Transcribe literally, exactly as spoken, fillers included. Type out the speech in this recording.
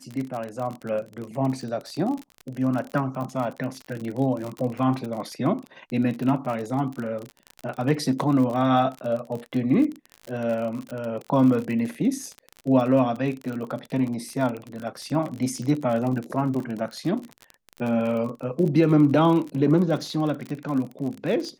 décidé par exemple de vendre ses actions, ou bien on attend quand ça atteint un certain niveau et on peut vendre ses actions. Et maintenant, par exemple, euh, avec ce qu'on aura euh, obtenu euh, euh, comme bénéfice, ou alors avec le capital initial de l'action, décider par exemple de prendre d'autres actions, euh, euh, ou bien même dans les mêmes actions, là peut-être quand le cours baisse,